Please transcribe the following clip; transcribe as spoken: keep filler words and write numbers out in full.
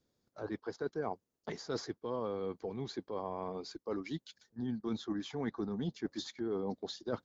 à des prestataires. Et ça, c'est pas, pour nous, c'est pas, c'est pas logique, ni une bonne solution économique, puisque on considère